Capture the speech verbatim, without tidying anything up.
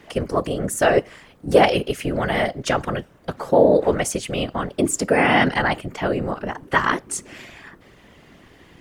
Kim Blogging. So yeah, if you want to jump on a, a call or message me on Instagram and I can tell you more about that.